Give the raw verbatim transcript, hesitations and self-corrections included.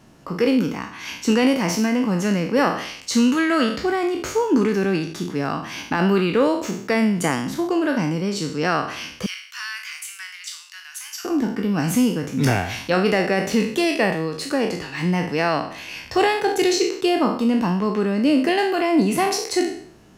끓입니다. 중간에 다시마는 건져내고요. 중불로 이 토란이 푹 무르도록 익히고요. 마무리로 국간장, 소금으로 간을 해주고요. 대파, 다진 마늘을 조금 더 넣어서 한 소금 더 끓이면 완성이거든요. 네. 여기다가 들깨가루 추가해도 더 맛나고요. 토란 껍질을 쉽게 벗기는 방법으로는 끓는 물 한 이삼십 초